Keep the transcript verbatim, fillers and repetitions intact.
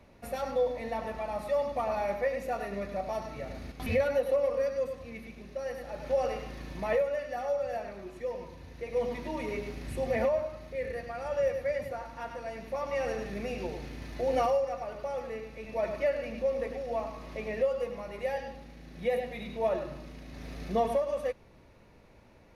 en la preparación para la defensa de nuestra patria. Si grandes son los retos y dificultades actuales, mayor es la obra de la revolución, que constituye su mejor e irreparable defensa ante la infamia del enemigo. Una obra palpable en cualquier rincón de Cuba, en el orden material y espiritual. Nosotros